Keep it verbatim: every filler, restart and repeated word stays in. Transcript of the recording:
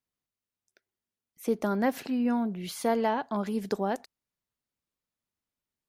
C'est un affluent du Sala en rive droite.